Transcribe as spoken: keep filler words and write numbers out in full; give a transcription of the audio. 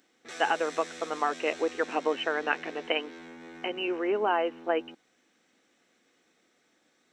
the other books on the market with your publisher and that kind of thing. And you realize, like,